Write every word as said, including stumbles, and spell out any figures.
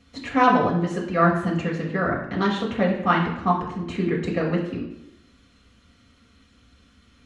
to travel and visit the art centres of Europe, and I shall try to find a competent tutor to go with you.